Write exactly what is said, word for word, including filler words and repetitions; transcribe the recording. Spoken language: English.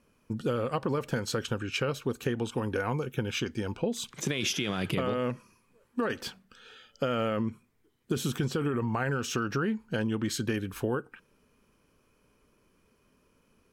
the upper left-hand section of your chest with cables going down that can initiate the impulse. It's an H D M I cable. Uh, right. Um, this is considered a minor surgery, and you'll be sedated for it.